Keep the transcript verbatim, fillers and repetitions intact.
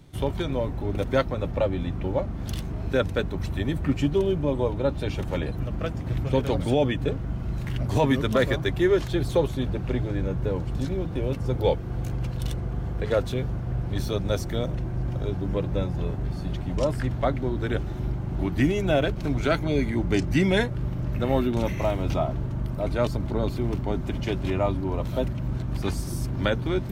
София, но ако не бяхме направили това, те пет общини, включително и Благоевград, се ще фалира. На практика, защото глобите, глобите бяха да. такива, че собствените приходи на тези общини отиват за глоби. Така че, мисля, днеска е добър ден за всички вас и пак благодаря. Години наред не можахме да ги убедиме да може да го направим заедно. Значи аз съм провел сигурно по три-четири разговора, пет с кметовете.